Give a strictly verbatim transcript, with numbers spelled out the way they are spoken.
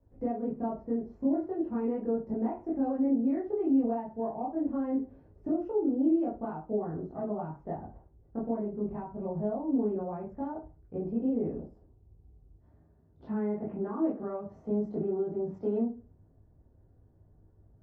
Deadly substance sourced in China goes to Mexico and then here to the U S, where oftentimes social media platforms are the last step. Reporting from Capitol Hill, Melina Weitzkopf, N T D News. China's economic growth seems to be losing steam.